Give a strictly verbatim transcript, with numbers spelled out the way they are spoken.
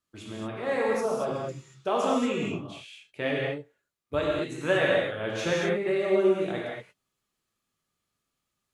Just being like, hey, what's up? Like, doesn't mean much, okay? But it's there. I check it daily. I